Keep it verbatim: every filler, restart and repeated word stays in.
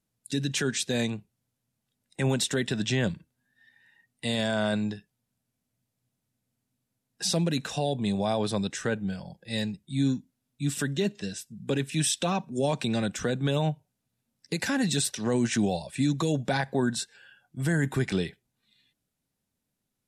did the church thing, and went straight to the gym. And somebody called me while I was on the treadmill, and you you forget this, but if you stop walking on a treadmill, it kind of just throws you off. You go backwards very quickly.